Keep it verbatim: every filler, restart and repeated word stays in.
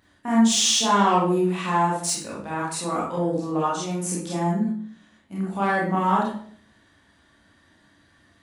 And shall we have to go back to our old lodgings again? Inquired Maud.